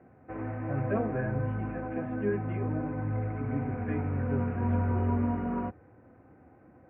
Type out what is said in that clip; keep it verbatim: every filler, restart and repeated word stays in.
Until then, she had considered the omens to be the things of this world.